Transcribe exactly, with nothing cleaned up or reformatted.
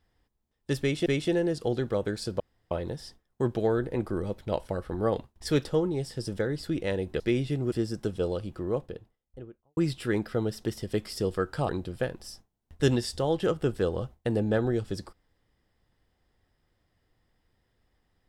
Vespasian and his older brother Sabinus were born and grew up not far from Rome. Suetonius has a very sweet anecdote. Vespasian would visit the villa he grew up in, and would always drink from a specific silver cup during events. The nostalgia of the villa and the memory of his